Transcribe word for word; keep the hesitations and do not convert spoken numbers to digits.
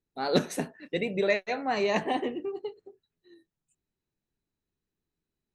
Males. Jadi dilema ya.